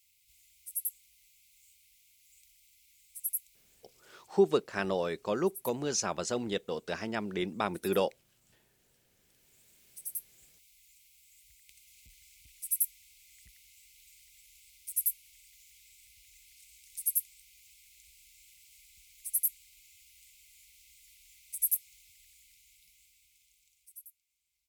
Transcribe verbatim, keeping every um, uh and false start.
Khu vực Hà Nội có lúc có mưa rào và dông, nhiệt độ từ hai mươi lăm đến ba mươi tư độ.